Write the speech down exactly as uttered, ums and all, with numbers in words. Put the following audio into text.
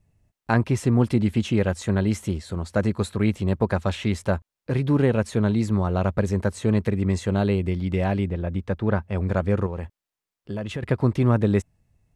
Anche se molti edifici razionalisti sono stati costruiti in epoca fascista, ridurre il razionalismo alla rappresentazione tridimensionale degli ideali della dittatura è un grave errore. La ricerca continua delle